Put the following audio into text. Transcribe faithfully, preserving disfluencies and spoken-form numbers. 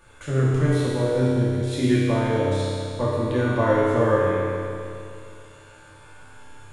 Turner principle has been conceded by us, or condemned by authority.